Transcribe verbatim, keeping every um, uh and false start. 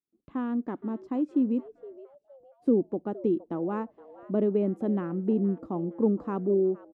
ทางกลับมาใช้ชีวิตสู่ปกติแต่ว่าบริเวณสนามบินของกรุงคาบู